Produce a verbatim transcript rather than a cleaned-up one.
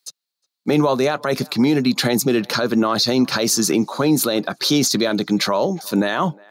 Meanwhile, the outbreak of community-transmitted COVID nineteen cases in Queensland appears to be under control for now.